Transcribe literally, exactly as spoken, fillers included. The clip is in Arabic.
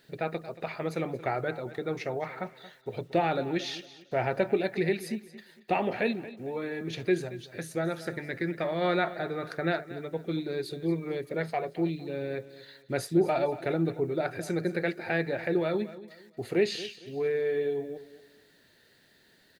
بتاعتك قطّعها مثلًا مكعبات أو كده وشوّحها وحُطّها على الوش، فهتاكل أكل healthy طعمه حلو ومش هتزهق، مش هتحس بقى نَفْسك إنّك أنت آه لأ، ده أنا اتخنقت، ده أنا باكل صدور فراخ على طول آه، مسلوقة أو الكلام ده كُلّه، لأ هتحس إنّك أنت كلت حاجة حلوة أوي وفريش و